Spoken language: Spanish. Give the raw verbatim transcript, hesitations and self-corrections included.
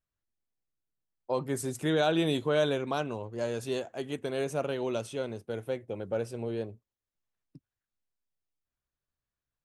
O que se inscribe alguien y juega el hermano. Ya, y así hay que tener esas regulaciones. Perfecto, me parece muy bien.